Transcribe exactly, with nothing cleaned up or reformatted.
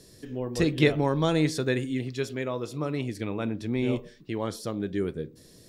get more money, to get yeah. more money so that he, he just made all this money. He's going to lend it to me. Yep. He wants something to do with it.